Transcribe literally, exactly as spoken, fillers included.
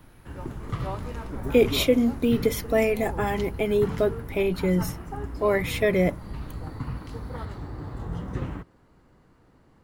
It shouldn't be displayed on any book pages, or should it?